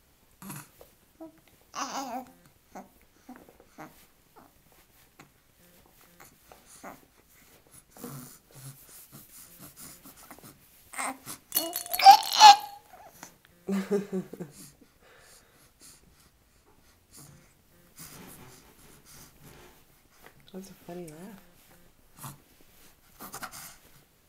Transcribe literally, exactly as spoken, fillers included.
That's a funny laugh.